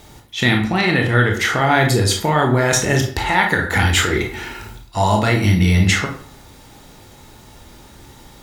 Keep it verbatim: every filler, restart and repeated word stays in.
Champlain had heard of tribes as far west as Packer country, all by Indian tribes.